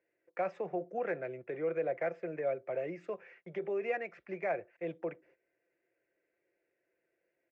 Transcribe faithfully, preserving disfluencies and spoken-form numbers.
Casos ocurren al interior de la cárcel de Valparaíso y que podrían explicar el por